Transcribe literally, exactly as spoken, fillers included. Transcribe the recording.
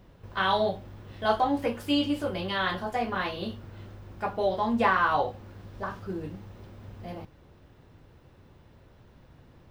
เอาเราต้องเซ็กซี่ที่สุดในงานเข้าใจไหมกระโปรงต้องยาวลากพื้นได้ไหม